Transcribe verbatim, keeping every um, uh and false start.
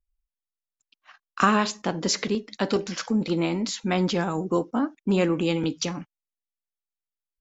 Ha estat descrit a tots els continents menys a Europa i a l'Orient Mitjà.